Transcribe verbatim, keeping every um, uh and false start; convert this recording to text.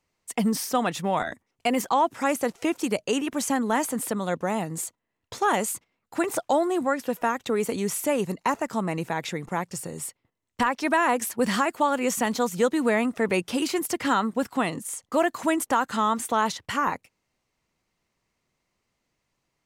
and so much more. And is all priced at fifty to eighty percent less than similar brands. Plus, Quince only works with factories that use safe and ethical manufacturing practices. Pack your bags with high-quality essentials you'll be wearing for vacations to come with Quince. Go to quince.com slash pack